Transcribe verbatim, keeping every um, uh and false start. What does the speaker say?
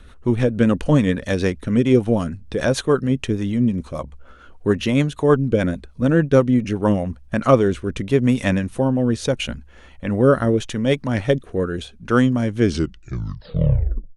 who had been appointed as a committee of one to escort me to the Union Club, where James Gordon Bennett, Leonard W. Jerome, and others were to give me an informal reception, and where I was to make my headquarters during my visit.